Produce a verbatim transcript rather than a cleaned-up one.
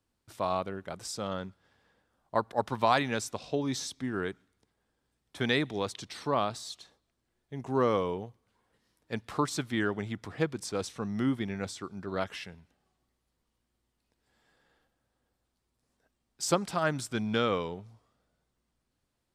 the Father, God the Son, are, are providing us the Holy Spirit to enable us to trust and grow and persevere when he prohibits us from moving in a certain direction. Sometimes the no